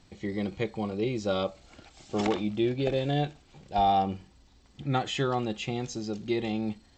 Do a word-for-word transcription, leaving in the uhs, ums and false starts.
if you're going to pick one of these up, for what you do get in it. Um, I'm not sure on the chances of getting